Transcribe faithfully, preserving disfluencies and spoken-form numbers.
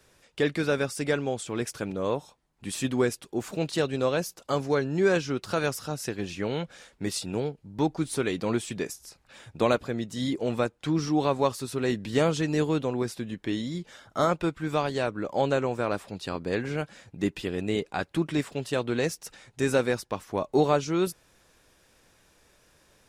Quelques averses également sur l'extrême nord. Du sud-ouest aux frontières du nord-est, un voile nuageux traversera ces régions, mais sinon, beaucoup de soleil dans le sud-est. Dans l'après-midi, on va toujours avoir ce soleil bien généreux dans l'ouest du pays, un peu plus variable en allant vers la frontière belge, des Pyrénées à toutes les frontières de l'est, des averses parfois orageuses.